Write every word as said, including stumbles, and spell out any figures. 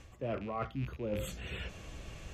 that rocky cliff.